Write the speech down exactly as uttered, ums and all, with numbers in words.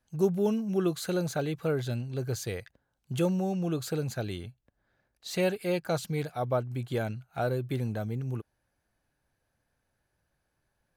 गुबुन मुलुगसोलोंसालिफोरजों लोगोसे जम्मू मुलुगसोलोंसालि, शेर-ए-काश्मीर आबाद बिगियान आरो बिरोंदामिन मुलुगसोलोंसालि,